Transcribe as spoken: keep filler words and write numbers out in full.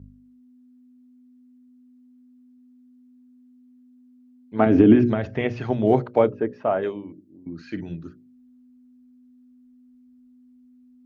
Mas eles, mas tem esse rumor que pode ser que saia o, o segundo.